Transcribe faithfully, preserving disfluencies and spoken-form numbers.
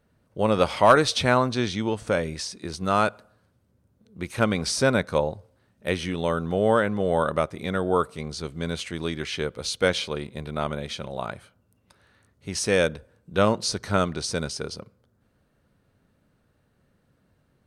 One of the hardest challenges you will face is not becoming cynical as you learn more and more about the inner workings of ministry leadership, especially in denominational life. He said, "Don't succumb to cynicism."